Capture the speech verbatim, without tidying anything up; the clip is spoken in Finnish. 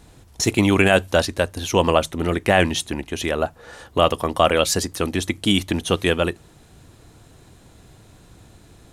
sekin juuri näyttää sitä, että se suomalaistuminen oli käynnistynyt jo siellä Laatokan Karjalassa. Sitten se on tietysti kiihtynyt sotien väli